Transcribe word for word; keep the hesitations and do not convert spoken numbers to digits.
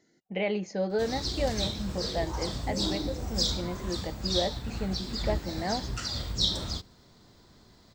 Realizó donaciones importantes a diversas fundaciones educativas y científicas en Austria.